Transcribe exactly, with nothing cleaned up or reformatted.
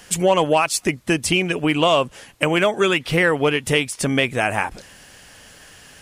just want to watch the, the team that we love, and we don't really care what it takes to make that happen.